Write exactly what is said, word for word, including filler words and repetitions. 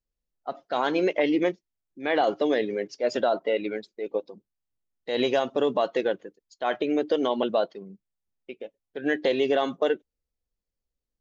अब कहानी में एलिमेंट्स मैं डालता हूँ। एलिमेंट्स कैसे डालते हैं एलिमेंट्स, देखो तुम। टेलीग्राम पर वो बातें करते थे, स्टार्टिंग में तो नॉर्मल बातें हुई, ठीक है। फिर उन्हें टेलीग्राम पर